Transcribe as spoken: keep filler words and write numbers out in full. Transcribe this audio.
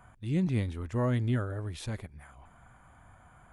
The Indians were drawing nearer every second now.